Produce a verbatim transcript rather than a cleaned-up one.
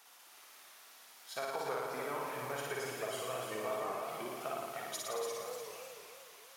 Se ha convertido en una especie de personas llevada y lucha en Estados Unidos.